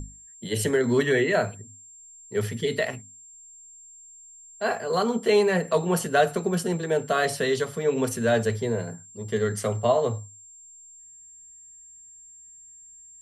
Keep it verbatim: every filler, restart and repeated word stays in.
E esse mergulho aí, ó, eu fiquei até. Ah, lá não tem, né? Algumas cidades estão começando a implementar isso aí. Já fui em algumas cidades aqui na, no interior de São Paulo.